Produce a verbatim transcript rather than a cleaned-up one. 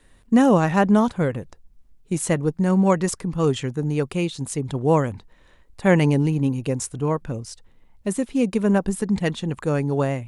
"No, I had not heard it," he said with no more discomposure than the occasion seemed to warrant, turning and leaning against the doorpost, as if he had given up his intention of going away.